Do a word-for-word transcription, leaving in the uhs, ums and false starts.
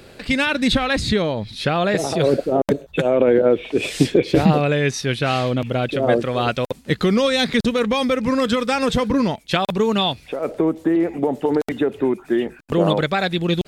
Chinardi, ciao Alessio. Ciao Alessio. Ciao, ciao, ciao ragazzi. Ciao Alessio, ciao, un abbraccio, ciao, ben trovato. E con noi anche Super Bomber Bruno Giordano. Ciao Bruno. Ciao Bruno. Ciao a tutti, buon pomeriggio a tutti. Bruno, ciao. Preparati pure tu